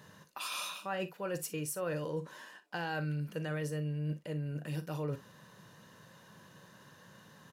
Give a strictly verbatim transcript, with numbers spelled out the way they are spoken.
high quality soil um, than there is in, in the whole of